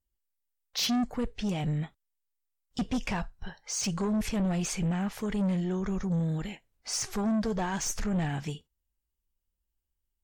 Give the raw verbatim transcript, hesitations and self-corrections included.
cinque p m I pick-up si gonfiano ai semafori nel loro rumore, sfondo da astronavi.